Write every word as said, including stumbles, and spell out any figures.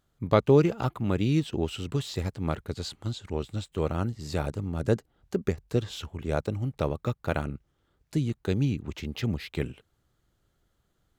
بطور اکھ مریض اوسس بہٕ صحت مرکزس منٛز روزنس دوران زیادٕ مدد تہٕ بہتر سہولیاتن ہُند توقع کران، تہٕ یہ کمی وچھنۍ چھ مشکل۔